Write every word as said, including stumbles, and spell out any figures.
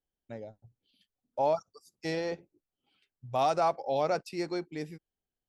का। और उसके बाद आप और अच्छी है कोई प्लेसेस